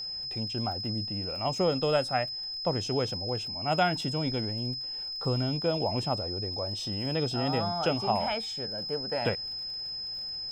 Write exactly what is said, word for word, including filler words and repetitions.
停止买 D V D 了，然后所有人都在猜到底是为什么？为什么？那当然，其中一个原因可能跟网络下载有点关系，因为那个时间点正好、哦、已经开始了，对不对？对。